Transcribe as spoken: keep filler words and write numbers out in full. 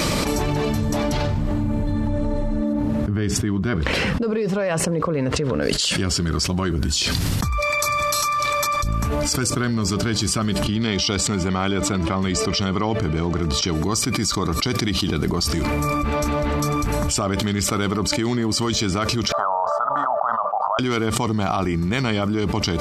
Vesti u devet. Dobro jutro, ja sam Nikolina Trivunović. Ja sam Miroslav Vojvodić. Sve spremno za treći samit Kine i šesnaest zemalja centralne i istočne Evrope. Beograd će ugostiti skoro četiri hiljade gostiju. Savjet ministara Evropske unije usvojit će zaključke o Srbiji u kojima pohvaljuje reforme, ali ne najavljuje početak